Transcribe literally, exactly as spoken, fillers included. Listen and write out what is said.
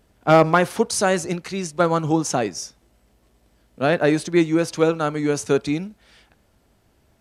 uh, my foot size increased by one whole size. Right? I used to be a U S twelve, now I'm a U S thirteen.